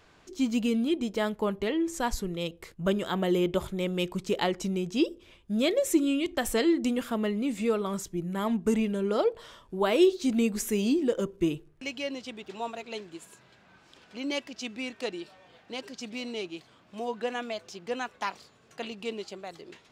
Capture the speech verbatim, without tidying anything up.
ci jigéen ñi di jànkonteel saa su nekk ba ñu amalee dox nemmeeku ci altine ji ñenn si ñi ñu tasal di ñu xamal ni violence bi naam bëri na lool waaye ci néegu sëy la ëppee. li génn ci biti moom rek lañ gis li nekk ci biir kër yi nekk ci biir néeg yi moo gën a metti gën a tar ka li génn ci mbedd mi.